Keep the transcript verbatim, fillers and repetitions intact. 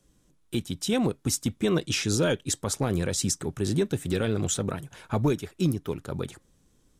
Эти темы постепенно исчезают из послания российского президента Федеральному собранию. Об этих и не только об этих